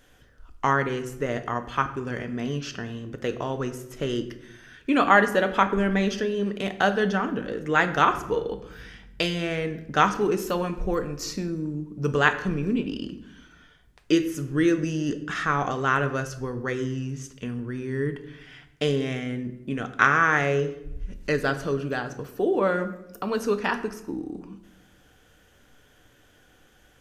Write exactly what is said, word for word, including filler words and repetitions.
artists that are popular and mainstream, but they always take, you know, artists that are popular and mainstream in other genres, like gospel. And gospel is so important to the Black community. It's really how a lot of us were raised and reared. And, you know, I, as I told you guys before, I went to a Catholic school.